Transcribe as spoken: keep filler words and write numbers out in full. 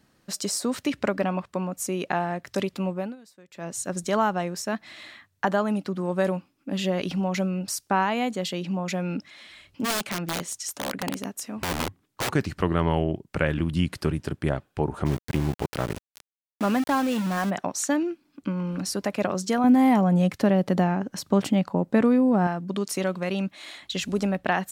sú v tých programoch pomoci a ktorí tomu venujú svoj čas a vzdelávajú sa a dali mi tú dôveru, že ich môžem spájať a že ich môžem niekam viesť s tou organizáciou. Koľko je tých programov pre ľudí, ktorí trpia poruchami príjmu potravy? Momentálne ich máme osem. Sú také rozdelené, ale niektoré teda spoločne kooperujú a budúci rok verím, že budeme prác-